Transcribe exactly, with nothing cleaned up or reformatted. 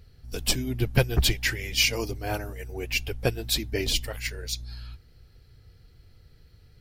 The two dependency trees show the manner in which dependency-based structures